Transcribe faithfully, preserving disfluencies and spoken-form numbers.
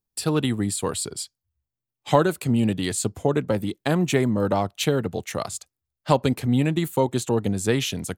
Utility Resources. Heart of Community is supported by the M J Murdoch Charitable Trust, helping community-focused organizations